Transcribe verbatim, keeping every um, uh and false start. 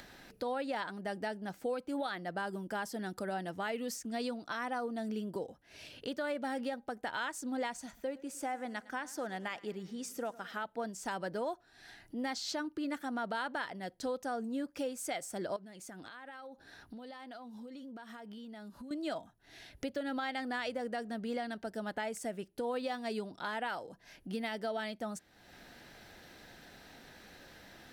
Victoria ang dagdag na forty-one na bagong kaso ng coronavirus ngayong araw ng Linggo. Ito ay bahagyang pagtaas mula sa thirty-seven na kaso na nairehistro kahapon Sabado, na siyang pinakamababa na total new cases sa loob ng isang araw mula noong huling bahagi ng Hunyo. Pito naman ang naidagdag na bilang ng pagkamatay sa Victoria ngayong araw. Ginagawa nitong